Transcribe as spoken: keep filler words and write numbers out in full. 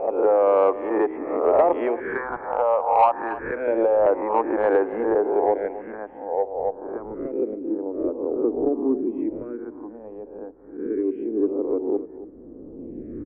Din ultimele zile se vor menține o scopul principal pentru mine este să reușim de sărbători